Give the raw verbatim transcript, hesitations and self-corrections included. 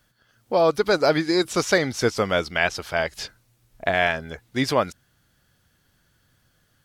Well, it depends. I mean, it's the same system as Mass Effect, and these ones